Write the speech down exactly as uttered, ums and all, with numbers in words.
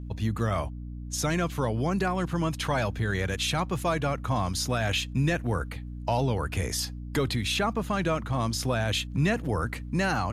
help you grow. Sign up for a one dollar per month trial period at shopify.com slash network, all lowercase. Go to shopify.com slash network now